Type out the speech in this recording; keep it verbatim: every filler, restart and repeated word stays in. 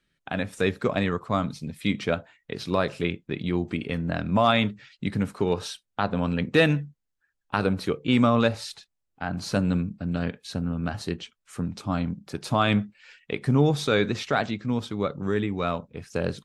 And if they've got any requirements in the future, it's likely that you'll be in their mind. You can, of course, add them on LinkedIn, add them to your email list, and send them a note, send them a message from time to time. It can also, this strategy can also work really well if there's